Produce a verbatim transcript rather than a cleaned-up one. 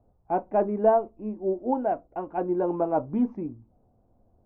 at kanilang iuunat ang kanilang mga bisig